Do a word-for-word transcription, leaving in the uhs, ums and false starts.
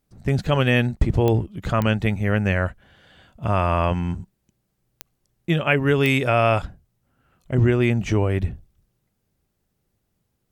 things coming in, people commenting here and there. Um, you know, I really, uh, I really enjoyed